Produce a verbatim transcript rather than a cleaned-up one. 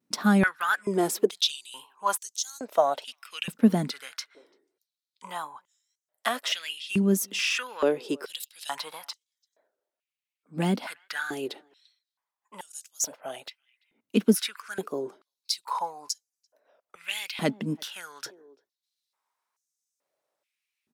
tie a rotten mess with the genie was that John thought he could have prevented it. No, actually, he was sure he could have prevented it. Red had died. No, that wasn't right. It was too clinical, too cold. Red had been killed.